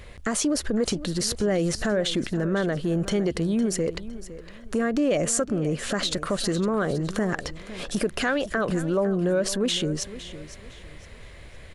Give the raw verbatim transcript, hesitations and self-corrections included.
as he was permitted to display his parachute in the manner he intended to use it, the idea suddenly flashed across his mind that he could carry out his long-nursed wishes.